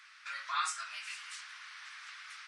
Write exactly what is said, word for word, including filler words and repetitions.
पास करने के लिए।